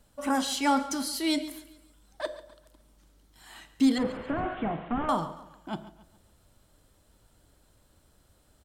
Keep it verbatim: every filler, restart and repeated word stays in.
Frustration tout de suite. Puis le sang qui en part.